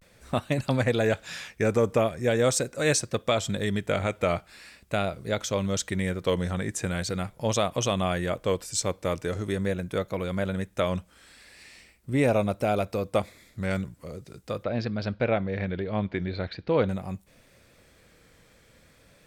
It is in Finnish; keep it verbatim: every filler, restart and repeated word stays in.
Aina meillä, ja, ja, tota, ja jos et, jos et ole päässyt, niin ei mitään hätää. Tämä jakso on myöskin niin, että toimii ihan itsenäisenä osa, osanaan, ja toivottavasti saat täältä jo hyviä mielen työkaluja. Meillä nimittäin on vieraana täällä tuota, meidän tuota, ensimmäisen perämiehen, eli Antin lisäksi toinen Antti.